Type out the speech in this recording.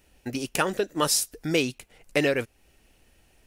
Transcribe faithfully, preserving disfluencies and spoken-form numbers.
the accountant must make an